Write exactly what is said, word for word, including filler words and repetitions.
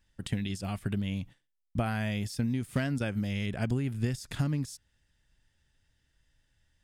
opportunities offered to me by some new friends I've made. I believe this coming